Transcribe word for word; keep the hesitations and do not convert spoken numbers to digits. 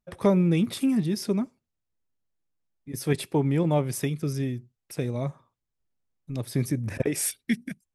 época nem tinha disso, né? Isso foi tipo mil e novecentos e, sei lá, novecentos e dez.